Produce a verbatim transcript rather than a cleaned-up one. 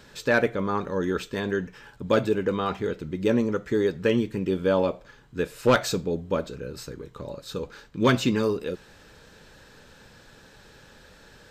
static amount or your standard budgeted amount here at the beginning of the period. Then you can develop the flexible budget, as they would call it. So once you know